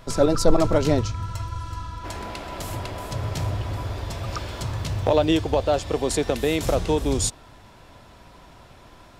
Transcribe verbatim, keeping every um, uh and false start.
Excelente semana pra gente. Olá, Nico, boa tarde para você também, para todos.